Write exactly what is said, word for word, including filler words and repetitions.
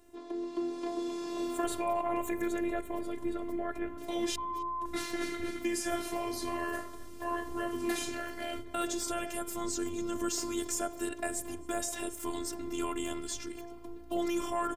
First of all, I don't think there's any headphones like these on the market. Oh sh**. These headphones are, are revolutionary, man. Electrostatic headphones are universally accepted as the best headphones in the audio industry. Only hard